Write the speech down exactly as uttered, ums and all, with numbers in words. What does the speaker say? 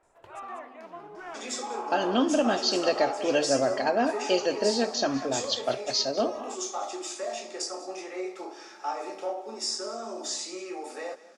El nombre màxim de captures de becada és de tres exemplars per caçador.